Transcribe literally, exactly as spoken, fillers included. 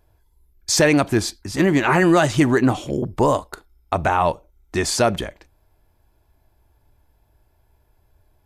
setting up this, this interview, and I didn't realize he had written a whole book about this subject.